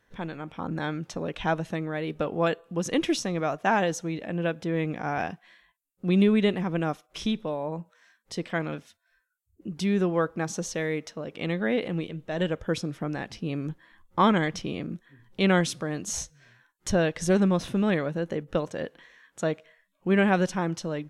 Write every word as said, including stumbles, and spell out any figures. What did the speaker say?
dependent upon them to like have a thing ready. But what was interesting about that is we ended up doing, uh, we knew we didn't have enough people to kind of do the work necessary to like integrate, and we embedded a person from that team on our team in our sprints to, because they're the most familiar with it. They built it. It's like, we don't have the time to like